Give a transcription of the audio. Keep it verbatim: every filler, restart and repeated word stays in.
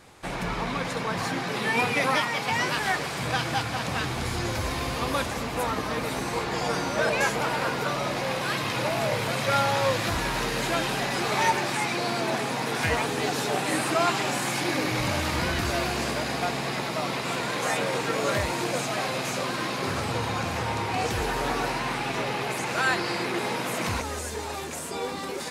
How much of my soup in one drop? How much is it for to make it before the trip? Let's go!